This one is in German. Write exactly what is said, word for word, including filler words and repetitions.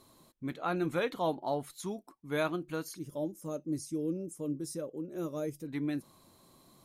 Mit einem Weltraumaufzug wären plötzlich Raumfahrtmissionen von bisher unerreichter Dimension.